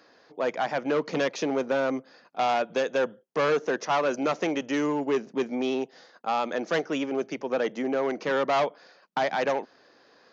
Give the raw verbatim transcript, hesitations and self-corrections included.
Like, I have no connection with them. Uh, their, their birth, their child has nothing to do with, with me. Um, and frankly, even with people that I do know and care about, I, I don't